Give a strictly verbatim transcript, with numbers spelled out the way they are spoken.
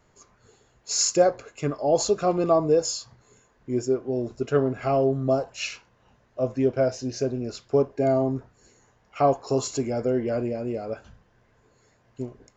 Step can also come in on this, because it will determine how much of the opacity setting is put down, how close together, yada, yada, yada.